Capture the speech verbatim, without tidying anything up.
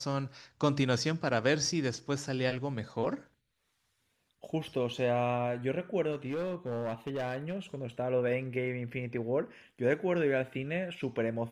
son continuación para ver si después sale algo mejor. Justo, o sea, yo recuerdo, tío, como hace ya años, cuando estaba lo de Endgame Infinity War, yo recuerdo ir al cine súper emocionado